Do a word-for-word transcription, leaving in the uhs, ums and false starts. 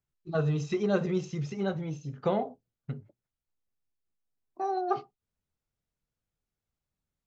Inadmissible, c'est inadmissible, c'est inadmissible. Quand?